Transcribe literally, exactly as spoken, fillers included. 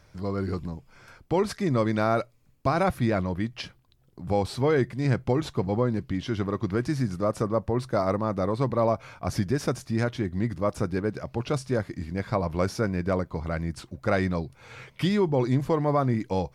Dôveryhodnou. Poľský novinár Parafianovič vo svojej knihe Poľsko vo vojne píše, že v roku dvetisícdvadsaťdva poľská armáda rozobrala asi desať stíhačiek mig dvadsaťdeväť a po častiach ich nechala v lese nedaleko hraníc s Ukrajinou. Kyjev bol informovaný o